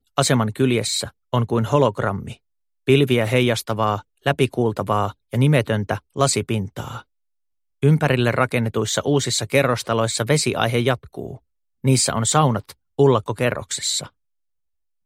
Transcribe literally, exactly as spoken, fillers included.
Aseman kyljessä on kuin hologrammi, pilviä heijastavaa, läpikuultavaa ja nimetöntä lasipintaa. Ympärille rakennetuissa uusissa kerrostaloissa vesiaihe jatkuu. Niissä on saunat ullakkokerroksessa.